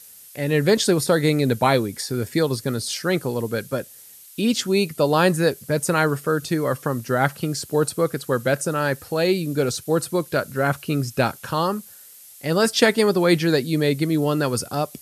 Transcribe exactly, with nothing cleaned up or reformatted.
And eventually we'll start getting into bye weeks. So the field is going to shrink a little bit. But each week, the lines that Betts and I refer to are from DraftKings Sportsbook. It's where Betts and I play. You can go to sportsbook dot draftkings dot com. And let's check in with a wager that you made. Give me one that was up